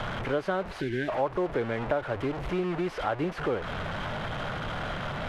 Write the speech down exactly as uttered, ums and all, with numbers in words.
प्रसाद सिरी auto पेमेंटा खातीर तीन दीस आदींच कळय.